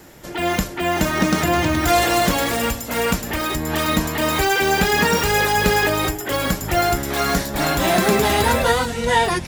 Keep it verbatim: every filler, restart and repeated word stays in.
I never met a love that I